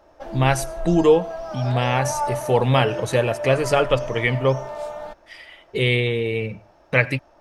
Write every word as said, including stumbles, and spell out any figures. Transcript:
más puro y más eh, formal. O sea, las clases altas, por ejemplo, eh, practican